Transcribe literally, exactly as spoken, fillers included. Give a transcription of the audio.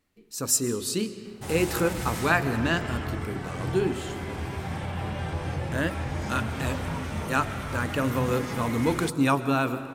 Ça, c'est aussi être, avoir les mains un petit peu ballonneuse. Hein? Ah, eh, ja, daar kan van de, van de mokkers niet afblijven.